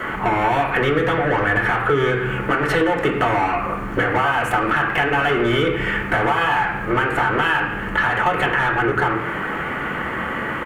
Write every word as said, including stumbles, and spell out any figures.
อ๋ออันนี้ไม่ต้องห่วงเลยนะครับคือมันไม่ใช่โรคติดต่อแบบว่าสัมผัสกันอะไรอย่างนี้แต่ว่ามันสามารถถ่ายทอดกันทางพันธุกรรม